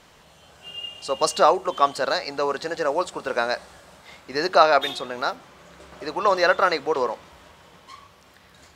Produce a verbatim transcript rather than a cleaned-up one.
So first Outlook காமிச்சிட்றேன். இந்த ஒரு சின்ன சின்ன ஹோல்ஸ் கொடுத்துருக்காங்க. இது எதுக்காக அப்படின்னு சொன்னிங்கன்னா இதுக்குள்ளே வந்து எலக்ட்ரானிக் போர்டு வரும்.